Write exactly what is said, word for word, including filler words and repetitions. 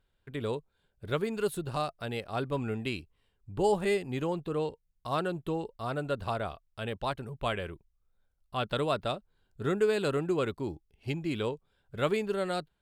లో రవీంద్ర సుధ అనే ఆల్బమ్ నుండి బోహే నిరోంతరో ఆనంతో ఆనందధార అనే పాటను పాడారు, ఆ తరువాత రెండువేల రెండు వరకు హిందీలో రవీంద్రనాథ్